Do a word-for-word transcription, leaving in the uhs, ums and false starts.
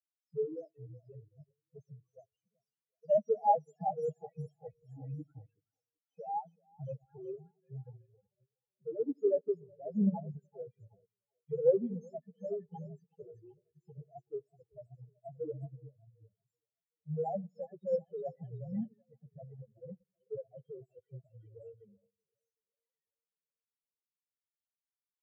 Syria and Libya with some exceptions. Spencer adds the title of second section in many countries. Trash, unexplained, and abandoned. The lady director doesn't have a disclosure date. The lady is Secretary of Homeland Security to the efforts of the President of the United States. And the United Secretary for Representative is the President of Bush for efforts of the United States.